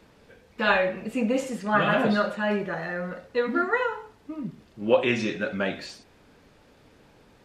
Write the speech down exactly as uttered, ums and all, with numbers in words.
Don't. See, this is why nice. I have to not tell you that. Um, it would be real. Hmm. What is it that makes